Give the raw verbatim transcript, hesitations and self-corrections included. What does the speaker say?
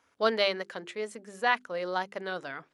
One day in the country is exactly like another.